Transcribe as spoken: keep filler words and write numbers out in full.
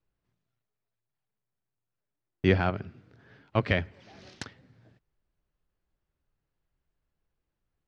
You haven't? Okay.